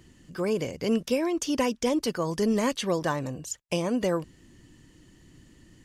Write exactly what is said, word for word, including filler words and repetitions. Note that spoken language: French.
graded and guaranteed identical to natural diamonds. And they're